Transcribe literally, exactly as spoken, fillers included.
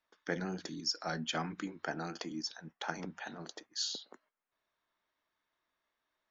The penalties are jumping penalties and time penalties.